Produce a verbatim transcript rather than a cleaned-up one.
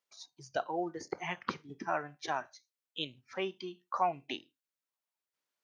is the oldest active Lutheran church in Fayette County.